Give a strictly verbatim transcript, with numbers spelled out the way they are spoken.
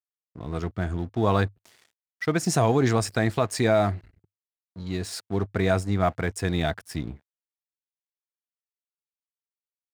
možno úplne hlúpu, ale všeobecne sa hovorí, že vlastne tá inflácia je skôr priaznivá pre ceny akcií.